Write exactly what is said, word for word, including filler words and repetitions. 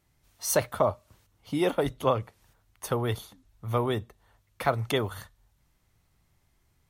Seco, hir-oedlog, tywyll, fywyd, carnguwch.